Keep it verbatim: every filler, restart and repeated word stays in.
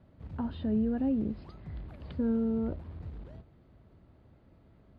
I'll show you what I used. So